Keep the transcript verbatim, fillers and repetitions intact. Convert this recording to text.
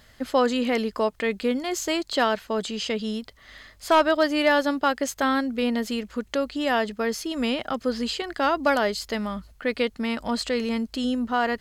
फौजी हेलीकॉप्टर गिरने से चार फौजी शहीद। साबिक़ वज़ीर आज़म पाकिस्तान बेनज़ीर भुट्टो की आज बरसी में अपोजिशन का बड़ा इज्तिमा। क्रिकेट में ऑस्ट्रेलियन टीम भारत